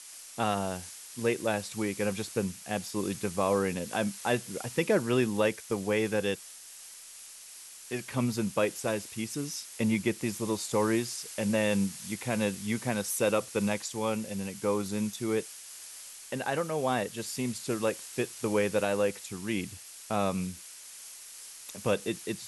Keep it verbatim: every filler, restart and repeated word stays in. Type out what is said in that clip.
uh, late last week, and I've just been absolutely devouring it. I'm I I think I really like the way that it it comes in bite-sized pieces, and you get these little stories, and then you kind of you kind of set up the next one, and then it goes into it. And I don't know why, it just seems to like fit the way that I like to read. Um, but it, it's